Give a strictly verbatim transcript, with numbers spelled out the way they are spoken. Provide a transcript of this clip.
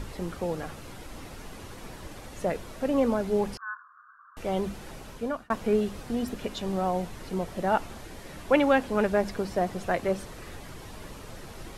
corner. So putting in my water, again, if you're not happy, use the kitchen roll to mop it up. When you're working on a vertical surface like this,